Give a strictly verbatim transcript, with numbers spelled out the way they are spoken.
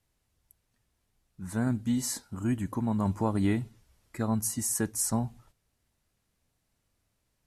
vingt BIS rue du Commandant Poirier, quarante-six, sept cents,